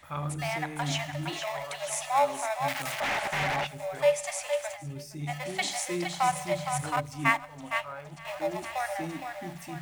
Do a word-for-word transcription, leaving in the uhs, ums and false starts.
This man ushered the beetle into a small firm of floor, placed a seat for him, and efficiently deposited his cocked hat and tail before him.